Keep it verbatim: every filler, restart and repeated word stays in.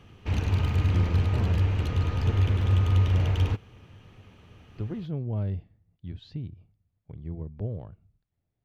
The reason why you see when you were born